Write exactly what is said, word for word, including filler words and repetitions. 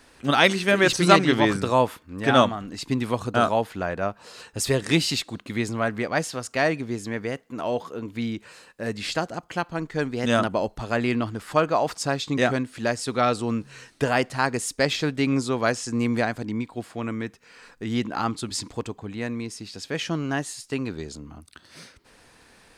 Und eigentlich wären wir jetzt zusammen gewesen. Ich bin ja die Woche drauf. Ja, genau. Mann, ich bin die Woche ja. drauf, leider. Das wäre richtig gut gewesen, weil wir, weißt du, was geil gewesen wäre? Wir hätten auch irgendwie äh, die Stadt abklappern können, wir hätten ja. aber auch parallel noch eine Folge aufzeichnen ja. können, vielleicht sogar so ein Drei-Tage-Special-Ding, so, weißt du, nehmen wir einfach die Mikrofone mit, jeden Abend so ein bisschen protokollieren mäßig. Das wäre schon ein nices Ding gewesen, Mann.